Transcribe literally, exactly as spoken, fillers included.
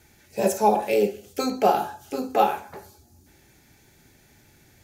That's called a fupa, fupa.